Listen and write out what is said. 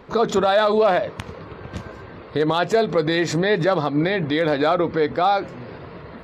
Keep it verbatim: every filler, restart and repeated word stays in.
को चुराया हुआ है। हिमाचल प्रदेश में जब हमने डेढ़ हजार रुपये का